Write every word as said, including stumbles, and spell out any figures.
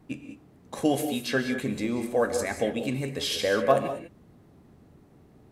cool feature you can do. For example, we can hit the share button